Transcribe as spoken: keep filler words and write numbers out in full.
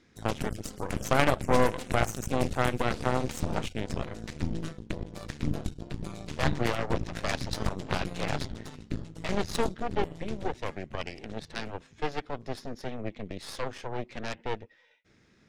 Contract Explorer. Sign up for fastest known time dot com slash newsletter. Back we are with the Fastest Known Podcast. And it's so good to be with everybody in this time of physical distancing. We can be socially connected.